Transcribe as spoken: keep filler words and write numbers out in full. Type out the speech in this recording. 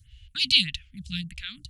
"I did," replied the Count.